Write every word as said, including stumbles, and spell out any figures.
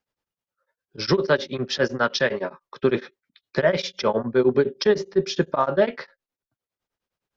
Rzucać im przeznaczenia, których treścią byłby czysty przypadek?